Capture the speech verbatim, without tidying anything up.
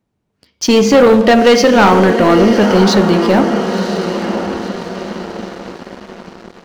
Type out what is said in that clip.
Cheese room ടെമ്പറേച്ചറിലാവണം കേട്ടോ, അതും പ്രത്യേകം ശ്രദ്ധിക്കാം.